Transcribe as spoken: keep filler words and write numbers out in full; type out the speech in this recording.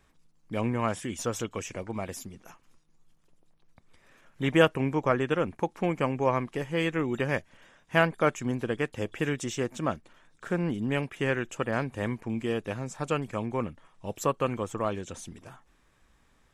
명령할 수 있었을 것이라고 말했습니다. 리비아 동부 관리들은 폭풍 경보와 함께 해일을 우려해 해안가 주민들에게 대피를 지시했지만 큰 인명피해를 초래한 댐 붕괴에 대한 사전 경고는 없었던 것으로 알려졌습니다.